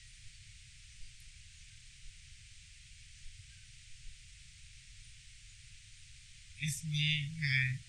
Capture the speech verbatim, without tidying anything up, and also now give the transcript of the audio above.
इसमें है